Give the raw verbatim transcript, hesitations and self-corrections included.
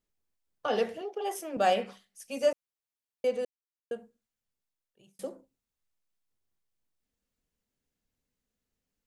Olha, para mim parece-me bem. Se quiser ter isso,